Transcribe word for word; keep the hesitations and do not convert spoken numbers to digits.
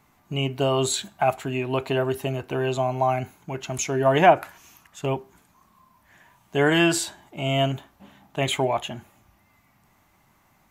need those after you look at everything that there is online, which I'm sure you already have. So there it is, and thanks for watching.